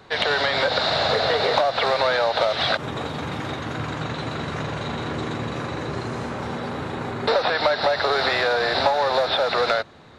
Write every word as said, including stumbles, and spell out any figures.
To remain off the runway all times. I'll say Mike Michael will be uh, more or less at runway.